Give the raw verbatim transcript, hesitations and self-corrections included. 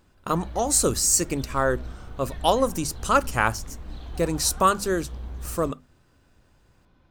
I'm also sick and tired of all of these podcasts getting sponsors from